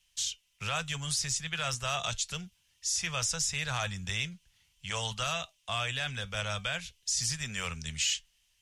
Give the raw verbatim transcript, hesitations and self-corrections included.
Radyomun sesini biraz daha açtım. Sivas'a seyir halindeyim. Yolda ailemle beraber sizi dinliyorum demiş.